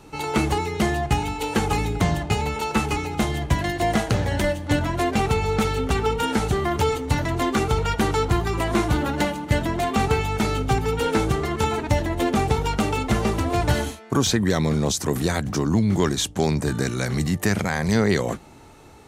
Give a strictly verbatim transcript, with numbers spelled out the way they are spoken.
Proseguiamo il nostro viaggio lungo le sponde del Mediterraneo e oggi